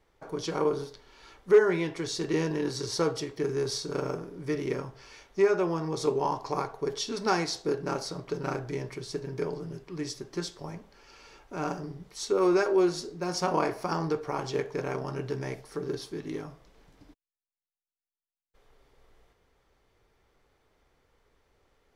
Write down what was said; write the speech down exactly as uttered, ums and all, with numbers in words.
which I was very interested in and is the subject of this uh, video. The other one was a wall clock, which is nice, but not something I'd be interested in building, at least at this point. Um, so that was, that's how I found the project that I wanted to make for this video.